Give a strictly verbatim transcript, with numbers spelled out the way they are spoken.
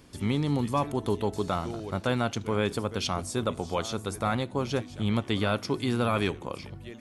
minimum dva puta u toku dana. Na taj način povećavate šanse da poboljšate stanje kože i imate jaču i zdraviju kožu.